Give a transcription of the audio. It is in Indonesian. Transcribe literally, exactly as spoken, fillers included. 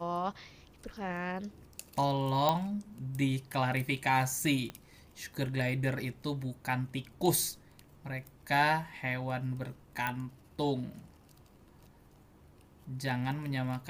gitu kan. Tolong diklarifikasi, sugar glider itu bukan tikus, mereka hewan berkantung. Jangan menyamakan